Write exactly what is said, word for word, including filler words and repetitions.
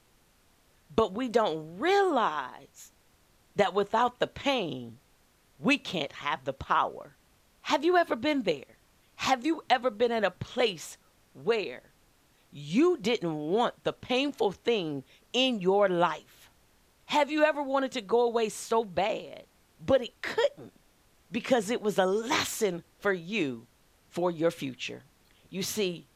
But we don't realize that without the pain, we can't have the power. Have you ever been there? Have you ever been at a place where you didn't want the painful thing in your life? Have you ever wanted to go away so bad, but it couldn't because it was a lesson for you for your future? You see,